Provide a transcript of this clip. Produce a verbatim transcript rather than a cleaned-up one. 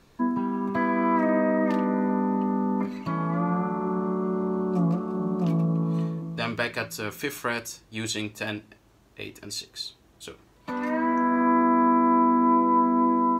Then back at the fifth fret using ten, eight and six. So.